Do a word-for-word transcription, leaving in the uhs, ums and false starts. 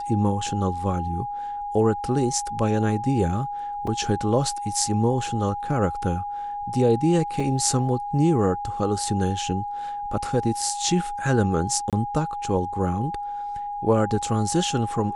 emotional value, or at least by an idea which had lost its emotional character. The idea came somewhat nearer to hallucination, but had its chief elements on tactual ground, where the transition from